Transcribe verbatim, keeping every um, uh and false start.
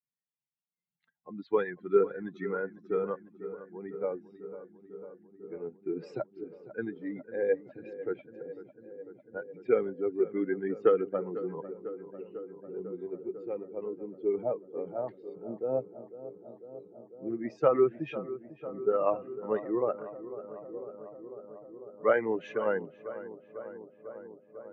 I'm just waiting for the energy man to turn up. When he does, we're going to do a SAPTEST energy air test pressure test. That determines whether we're building these solar panels or not. And then we're going to put solar panels into a house, a house and uh, we're going to be solar efficient. And uh, I'll make you right. Rain or shine.